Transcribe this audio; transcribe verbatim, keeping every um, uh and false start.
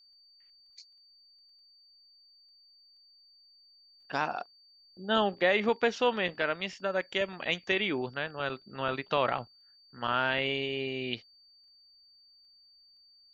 Ca- Não, é em João Pessoa mesmo, cara. A minha cidade aqui é, é interior, né? Não é, não é litoral. Mas